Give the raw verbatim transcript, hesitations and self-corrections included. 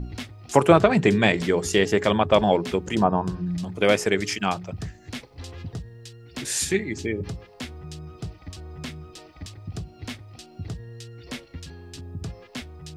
Fortunatamente in meglio, si è, si è calmata molto, prima non, non poteva essere avvicinata. Sì, sì.